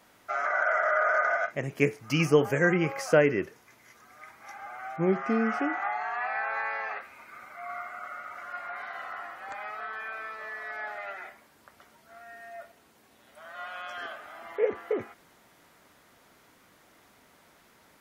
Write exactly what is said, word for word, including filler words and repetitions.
And it gets Diesel very excited. What, Diesel?